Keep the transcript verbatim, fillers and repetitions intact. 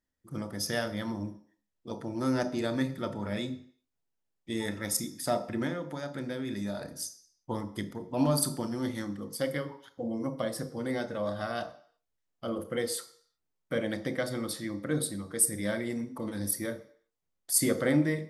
con lo que sea, digamos, lo pongan a tirar mezcla por ahí. Eh, reci- o sea, primero puede aprender habilidades, porque po- vamos a suponer un ejemplo. O sea que como unos países ponen a trabajar a los presos, pero en este caso no sería un preso, sino que sería alguien con necesidad. Si aprende